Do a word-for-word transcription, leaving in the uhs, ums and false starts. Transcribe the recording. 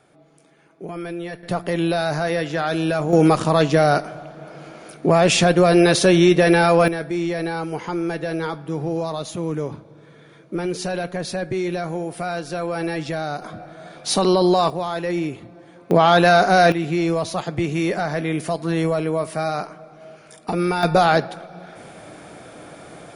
ومن يتق الله يجعل له مخرجا وأشهد أن سيدنا ونبينا محمدًا عبده ورسوله من سلك سبيله فاز ونجا صلى الله عليه وعلى آله وصحبه أهل الفضل والوفاء. أما بعد،